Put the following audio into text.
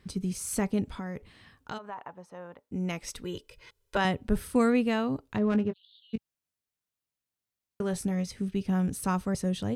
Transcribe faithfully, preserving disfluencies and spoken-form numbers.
to the second part of that episode next week. But before we go, I want to give you listeners who've become software socialites